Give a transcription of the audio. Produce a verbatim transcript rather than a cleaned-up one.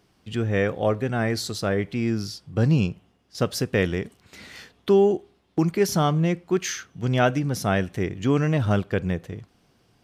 جو ہے organise societies بنی سب سے پہلے، تو ان کے سامنے کچھ بنیادی مسائل تھے جو انہوں نے حل کرنے تھے.